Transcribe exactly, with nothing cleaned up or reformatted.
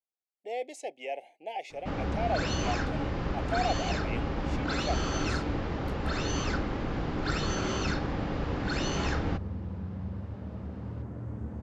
ɗaya bisa biyar na ashirin a tara da talatin a tara da arba'in shi ne sha takwas.